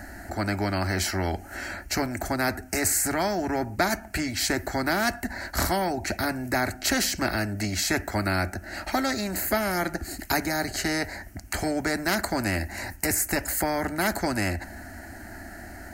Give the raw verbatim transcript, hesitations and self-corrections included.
کنه گناهش رو. چون کند اصرار و بد پیشه کند، خاک اندر چشم اندیشه کند. حالا این فرد اگر که توبه نکنه، استغفار نکنه،